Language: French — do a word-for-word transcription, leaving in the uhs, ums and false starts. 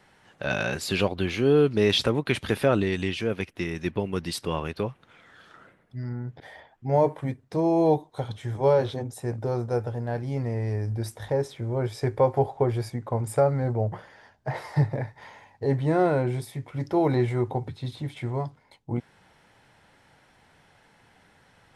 euh, ce genre de jeu, mais je t'avoue que je préfère les, les jeux avec des, des bons modes histoire. Et toi? Hmm. Moi, plutôt, car tu vois, j'aime ces doses d'adrénaline et de stress, tu vois. Je sais pas pourquoi je suis comme ça, mais bon. Eh bien, je suis plutôt les jeux compétitifs, tu vois. Oui.